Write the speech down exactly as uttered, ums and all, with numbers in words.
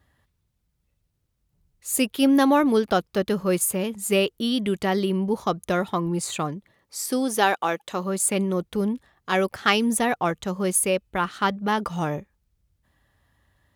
ছিকিম নামৰ মূল তত্ত্বটো হৈছে যে ই দুটা লিম্বু শব্দৰ সংমিশ্ৰণ, চু যাৰ অৰ্থ হৈছে নতুন আৰু খাইম যাৰ অৰ্থ হৈছে প্ৰাসাদ বা ঘৰ।